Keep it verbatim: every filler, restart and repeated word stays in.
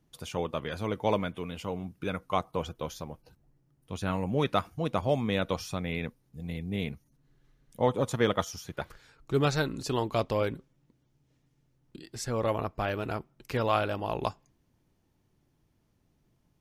sitä showta vielä. Se oli kolmen tunnin show, mun pitänyt katsoa se tossa, mutta tosiaan on ollut muita, muita hommia tossa, niin, niin, niin. Oot, oot sä vilkassut sitä? Kyllä mä sen silloin katoin seuraavana päivänä kelailemalla.